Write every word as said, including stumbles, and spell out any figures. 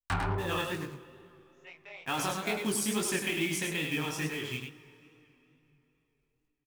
Ela vai entender. Ela só que é impossível ser feliz sem beber uma cervejinha.